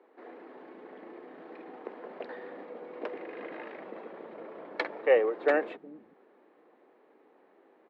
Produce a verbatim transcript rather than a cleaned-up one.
Okay, return.